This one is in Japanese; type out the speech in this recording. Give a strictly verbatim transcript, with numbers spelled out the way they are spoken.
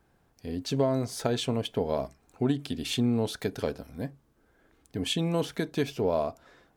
一番最初の人が堀切伸之助って書いてあるのね。でも伸之助っていう人は